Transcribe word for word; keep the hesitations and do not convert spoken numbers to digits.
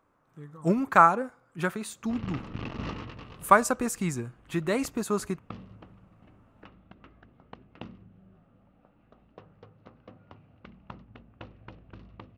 Legal. Um cara já fez tudo. Faz essa pesquisa. De dez pessoas que...